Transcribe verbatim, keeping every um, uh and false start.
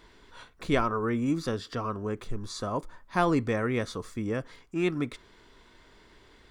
Keanu Reeves as John Wick himself, Halle Berry as Sophia, Ian McShane